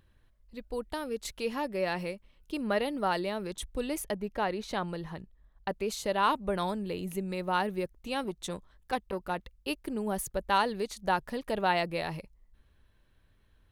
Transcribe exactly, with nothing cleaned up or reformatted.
ਰਿਪੋਰਟਾਂ ਵਿੱਚ ਕਿਹਾ ਗਿਆ ਹੈ ਕੀ ਮਰਨ ਵਾਲਿਆਂ ਵਿੱਚ ਪੁਲਿਸ ਅਧਿਕਾਰੀ ਸ਼ਾਮਲ ਹਨ ਅਤੇ ਸ਼ਰਾਬ ਬਣਾਉਣ ਲਈ ਜ਼ਿੰਮੇਵਾਰ ਵਿਅਕਤੀਆਂ ਵਿੱਚੋਂ ਘੱਟੋ ਘੱਟ ਇੱਕ ਨੂੰ ਹਸਪਤਾਲ ਵਿੱਚ ਦਾਖਲ ਕਰਵਾਇਆ ਗਿਆ ਹੈ।